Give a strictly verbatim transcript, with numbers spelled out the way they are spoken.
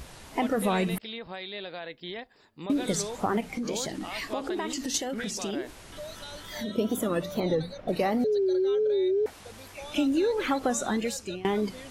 and provide this chronic condition. Welcome back to the show, Christine. Thank you so much, Candace. Again, can you help us understand